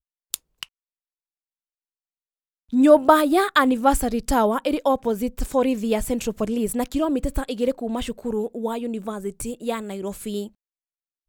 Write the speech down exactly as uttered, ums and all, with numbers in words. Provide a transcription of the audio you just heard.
Nyumba ya Anniversary Tower iri opposite borithi ya Central Police na kilomita ta igiri kuma cukuru wa University ya Nairobi.